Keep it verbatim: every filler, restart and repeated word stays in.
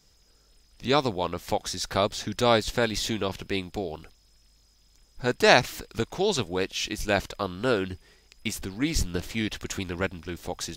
the other one of Fox's cubs, who dies fairly soon after being born. Her death, the cause of which is left unknown, is the reason the feud between the red and blue foxes